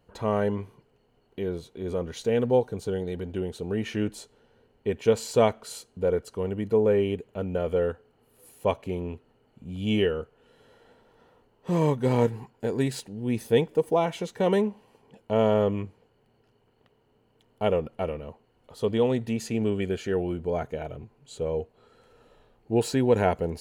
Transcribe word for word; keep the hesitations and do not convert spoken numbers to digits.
time is is understandable, considering they've been doing some reshoots. It just sucks that it's going to be delayed another fucking year. Oh, God. At least we think The Flash is coming. Um, I don't, I don't know. So the only D C movie this year will be Black Adam. So we'll see what happens.